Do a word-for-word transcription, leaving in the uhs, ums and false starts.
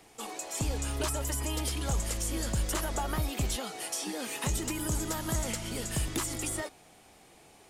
Yeah, low self-esteem, she low. Yeah, talk about mine, you get drunk. Yeah, I just be losing my mind. Yeah, bitches be selling.